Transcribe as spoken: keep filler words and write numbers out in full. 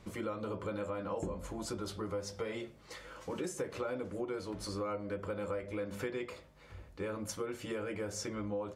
Viele andere Brennereien auch am Fuße des Rivers Bay und ist der kleine Bruder sozusagen der Brennerei Glenfiddich, deren zwölfjähriger Single Malt